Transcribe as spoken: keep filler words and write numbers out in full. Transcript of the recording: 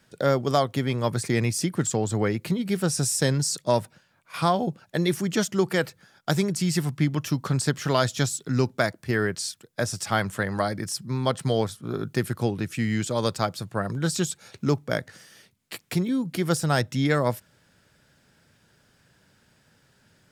Uh, without giving, obviously, any secret sauce away, can you give us a sense of how, and if we just look at, I think it's easy for people to conceptualize just look-back periods as a time frame, right? It's much more difficult if you use other types of parameters. Let's just look back. C- can you give us an idea of